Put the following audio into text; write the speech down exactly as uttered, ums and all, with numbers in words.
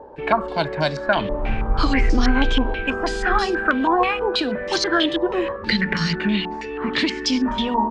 It comes quite a tidy sum. Oh, it's my Eddie. It's a sign from my angel. What are you going to do? I'm going to buy a dress by Christian Dior.